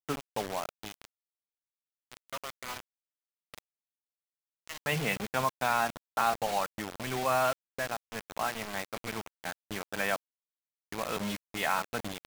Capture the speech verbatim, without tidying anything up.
ครึ่งตัวไม่เห็นกรรมการตาบอดอยู่ไม่รู้ว่าได้รับเงินว่ายังไงก็ไม่รู้นะอยู่ในระยะที่ว่าเออมี พี อาร์ ก็ดี